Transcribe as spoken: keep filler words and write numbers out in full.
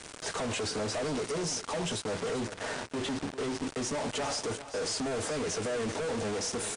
consciousness. I think it is consciousness, it is, which is, is, is not just a, a small thing, it's a very important thing. It's the